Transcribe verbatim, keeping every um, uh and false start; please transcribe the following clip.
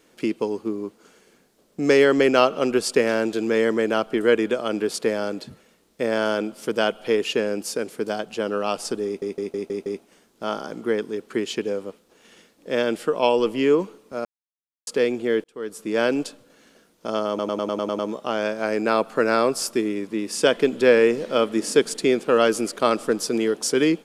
people who may or may not understand and may or may not be ready to understand. And for that patience and for that generosity, uh, I'm greatly appreciative. And for all of you uh, staying here towards the end, um, I, I now pronounce the, the second day of the sixteenth Horizons Conference in New York City